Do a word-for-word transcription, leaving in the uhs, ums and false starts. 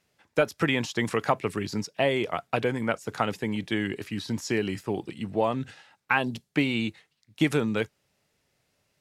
That's pretty interesting for a couple of reasons. A, I don't think that's the kind of thing you do if you sincerely thought that you won. And B, given the